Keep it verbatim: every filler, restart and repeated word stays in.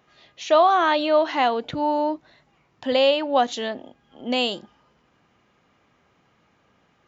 So uh, you have to play what's name.